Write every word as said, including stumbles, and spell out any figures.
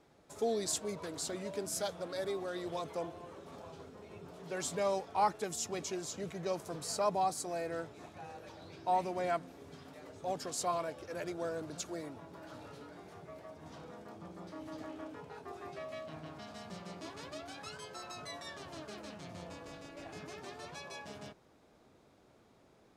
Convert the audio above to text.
Fully sweeping, so you can set them anywhere you want them. There's no octave switches. You could go from sub-oscillator all the way up ultrasonic and anywhere in between.